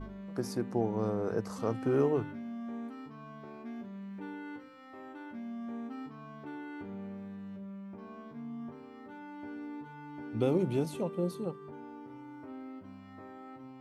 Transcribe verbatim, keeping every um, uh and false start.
P C pour euh, être un peu heureux. Ben oui, bien sûr, bien sûr.